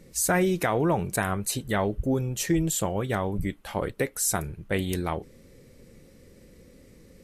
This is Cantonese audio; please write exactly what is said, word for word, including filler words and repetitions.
西九龍站設有貫穿所有月台的神秘樓